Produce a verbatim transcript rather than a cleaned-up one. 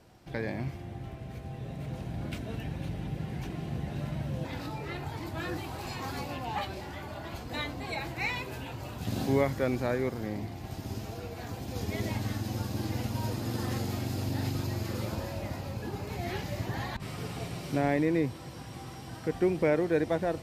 kayaknya. Buah dan sayur nih. Nah ini nih gedung baru dari pasar